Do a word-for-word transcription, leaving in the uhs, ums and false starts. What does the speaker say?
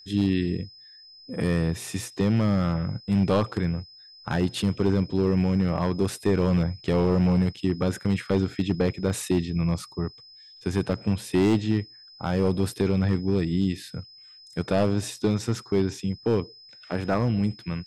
de é, sistema endócrino. Aí tinha, por exemplo, o hormônio aldosterona, que é o hormônio que basicamente faz o feedback da sede no nosso corpo. Se você tá com sede, aí a aldosterona regula isso. Eu tava assistindo essas coisas assim, pô, ajudava muito, mano.